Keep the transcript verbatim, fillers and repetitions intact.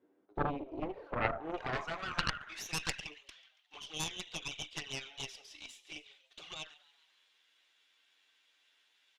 pri ich chladni, ale zaujímavé, ako by ste takým, možno jemne to vidíte, nie, nie som si istý, kto má